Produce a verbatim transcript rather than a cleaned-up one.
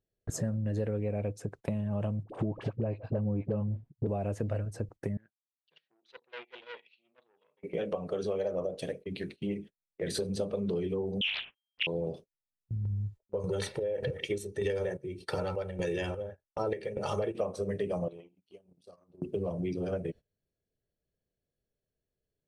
जैसे हम नज़र वगैरह रख सकते हैं, और हम फूड सप्लाई खत्म हुई तो हम दोबारा से भर सकते हैं। सप्लाई के लिए ही मत होगा यार, बंकर्स वगैरह ज्यादा अच्छे रखे, क्योंकि एयरसेंस अपन दो ही लोग हैं, तो हम्म, बंकर्स पे एटलीस्ट इतनी जगह रहती है कि खाना पानी मिल जाए हमें। हाँ, लेकिन हमारी प्रॉक्सिमिटी कम हो जाएगी कि हम ज्यादा दूर पे zombies वगैरह देख।